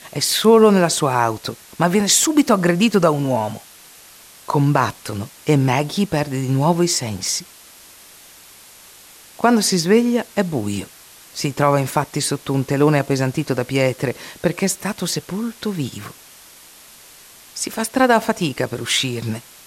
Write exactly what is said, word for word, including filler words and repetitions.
È solo nella sua auto, ma viene subito aggredito da un uomo. Combattono e Maggie perde di nuovo i sensi. Quando si sveglia è buio. Si trova infatti sotto un telone appesantito da pietre perché è stato sepolto vivo. Si fa strada a fatica per uscirne